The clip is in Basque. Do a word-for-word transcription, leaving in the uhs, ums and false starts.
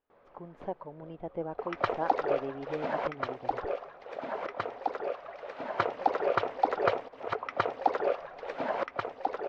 Hezkuntza komunitate bakoitza bere bidea egiten ari dira.